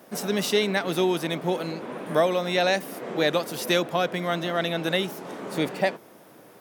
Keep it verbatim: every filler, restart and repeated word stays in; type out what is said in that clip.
So the machine, that was always an important role on the L F. We had lots of steel piping running, running underneath, so we've kept